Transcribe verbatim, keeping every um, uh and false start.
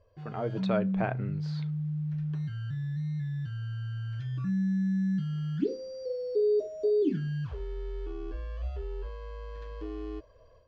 different overtide patterns.